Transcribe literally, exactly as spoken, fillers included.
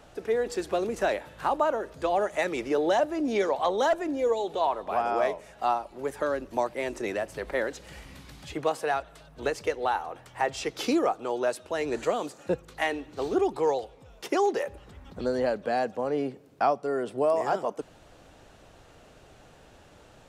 appearances, but let me tell you, how about her daughter Emmy, the eleven-year-old, eleven-year-old daughter, by wow. the way, uh, with her and Mark Anthony, that's their parents. She busted out Let's Get Loud, had Shakira, no less, playing the drums, and the little girl killed it. And then they had Bad Bunny out there as well. Yeah. I thought the